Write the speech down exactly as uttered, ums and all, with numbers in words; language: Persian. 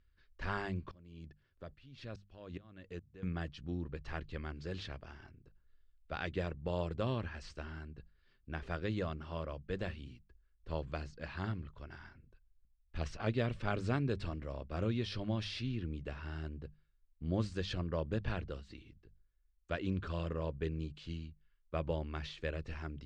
تنگ کنید و پیش از پایان عده مجبور به ترک منزل شوند و اگر باردار هستند نفقه آنها را بدهید تا وضع حمل کنند. پس اگر فرزندتان را برای شما شیر می‌دهند مزدشان را بپردازید و این کار را به نیکی و با مشورت همدیگر